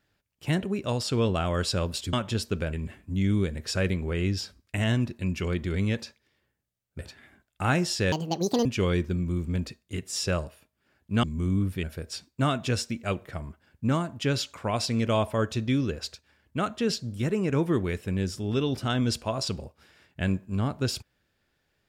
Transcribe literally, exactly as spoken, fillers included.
Can't we also allow ourselves to not just the best in new and exciting ways and enjoy doing it? I said that we can enjoy the movement itself, not move benefits, not just the outcome, not just crossing it off our to-do list, not just getting it over with in as little time as possible, and not the